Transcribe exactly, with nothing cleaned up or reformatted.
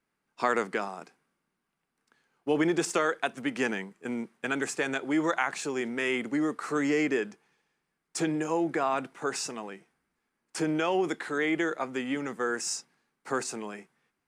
heart of God? Well, we need to start at the beginning and, and understand that we were actually made, we were created to know God personally, to know the creator of the universe personally.